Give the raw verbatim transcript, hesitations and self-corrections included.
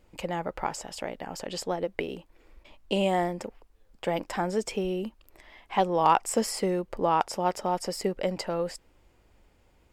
can never process right now. So I just let it be. And drank tons of tea, had lots of soup, lots, lots, lots of soup and toast.